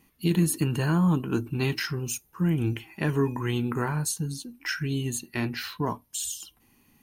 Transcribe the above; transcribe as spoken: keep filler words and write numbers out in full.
It is endowed with natural spring, evergreen grasses, trees and shrubs.